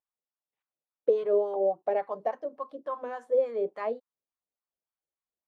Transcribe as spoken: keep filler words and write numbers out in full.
Pero para contarte un poquito más de detalle